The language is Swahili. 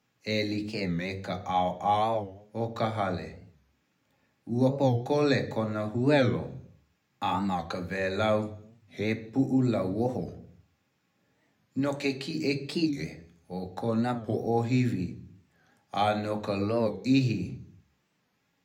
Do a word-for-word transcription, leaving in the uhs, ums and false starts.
e like me ka ao ao o ka hale. Ua pokole kona huelo, a ma ka velau he pu'ula woho. No ke ki e ki e o kona po o hivi, a no ka lo ihi.